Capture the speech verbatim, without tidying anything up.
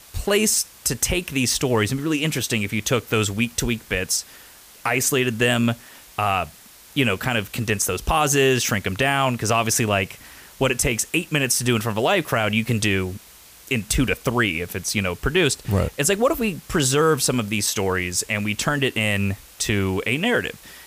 place to take these stories. It'd be really interesting if you took those week-to-week bits, isolated them, uh, you know, kind of condense those pauses, shrink them down, because obviously, like, what it takes eight minutes to do in front of a live crowd, you can do in two to three if it's, you know, produced. Right. It's like, what if we preserve some of these stories and we turned it into a narrative?